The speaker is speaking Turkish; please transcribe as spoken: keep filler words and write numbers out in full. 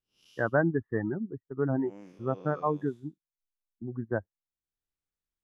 Ya ben de sevmiyorum da işte böyle hani Zafer Algöz'ün bu güzel.